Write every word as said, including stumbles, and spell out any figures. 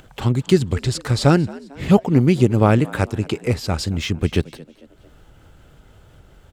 تھۄنگہٕ كِس بٔٹھِس كھسان ہیوٚک نہٕ مےٚ ینہٕ والہِ خطرٕ كہِ احساسہٕ نِشہِ بچِتھ ۔